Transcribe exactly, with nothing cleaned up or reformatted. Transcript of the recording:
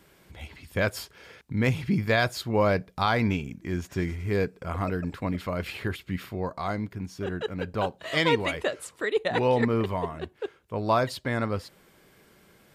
maybe that's maybe that's what I need, is to hit one hundred twenty-five years before I'm considered an adult. Anyway, I think that's pretty accurate. We'll move on. The lifespan of a